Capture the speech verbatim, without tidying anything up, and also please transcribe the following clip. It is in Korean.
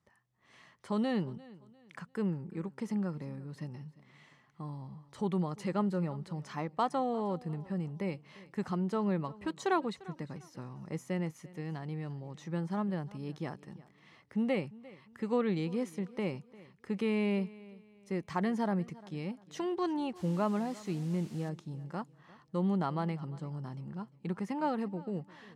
저는 가끔 이렇게 생각을 해요. 요새는 어, 저도 막 제 감정에 엄청 잘 빠져드는 편인데 그 감정을 막 표출하고 싶을 때가 있어요. 에스엔에스든 아니면 뭐 주변 사람들한테 얘기하든. 근데 그거를 얘기했을 때 그게 이제 다른 사람이 듣기에 충분히 공감을 할 수 있는 이야기인가? 너무 나만의 감정은 아닌가? 이렇게 생각을 해보고